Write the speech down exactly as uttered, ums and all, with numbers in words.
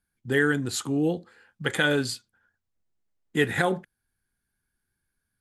there in the school, because it helped